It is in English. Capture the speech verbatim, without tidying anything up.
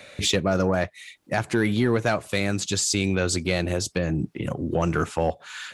shit, by the way. After a year without fans, just seeing those again has been, you know, wonderful.